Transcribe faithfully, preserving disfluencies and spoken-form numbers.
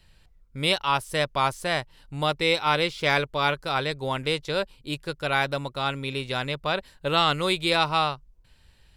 में आस्सै-पास्सै मते हारे शैल पार्कें आह्‌ले गुआंढै च इक कराए दा मकान मिली जाने पर र्‌हान होई गेआ हा।